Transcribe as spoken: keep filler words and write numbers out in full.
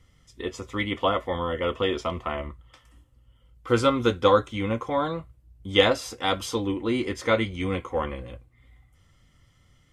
It's a three D platformer. I gotta play it sometime. Prism the Dark Unicorn. Yes, absolutely. It's got a unicorn in it.